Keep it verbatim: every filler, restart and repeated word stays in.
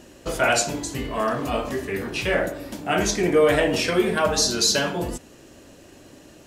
Fasten to the arm of your favorite chair. I'm just going to go ahead and show you how this is assembled.